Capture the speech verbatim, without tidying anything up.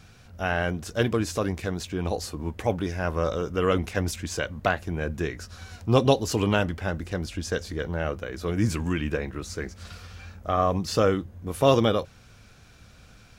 And anybody studying chemistry in Oxford would probably have a, a, their own chemistry set back in their digs. Not not the sort of namby-pamby chemistry sets you get nowadays. I mean, these are really dangerous things. Um, so my father met up